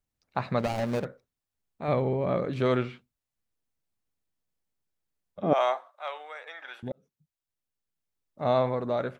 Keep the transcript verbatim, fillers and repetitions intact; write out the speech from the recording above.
احمد عامر او جورج. اه او انجلش بقى. اه برضه عارف.